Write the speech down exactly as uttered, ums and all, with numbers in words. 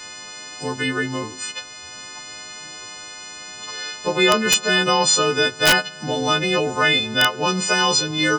or be removed. But we understand also that that millennial reign, that one thousand year